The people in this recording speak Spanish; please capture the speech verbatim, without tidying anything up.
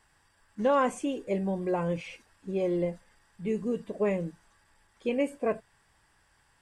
No así el Mont Blanc y el Du Guesclin, quienes trataron